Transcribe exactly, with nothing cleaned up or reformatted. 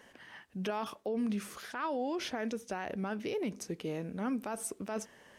Doch um die Frau scheint es da immer wenig zu gehen. Ne? Was, was